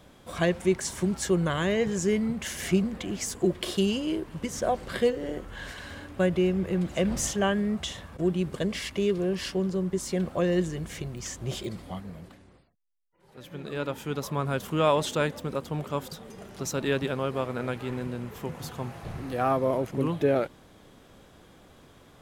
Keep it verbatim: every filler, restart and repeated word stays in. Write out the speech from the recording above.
Halbwegs funktional sind, finde ich es okay bis April. Bei dem im Emsland, wo die Brennstäbe schon so ein bisschen oll sind, finde ich es nicht in Ordnung. Ich bin eher dafür, dass man halt früher aussteigt mit Atomkraft, dass halt eher die erneuerbaren Energien in den Fokus kommen. Ja, aber aufgrund der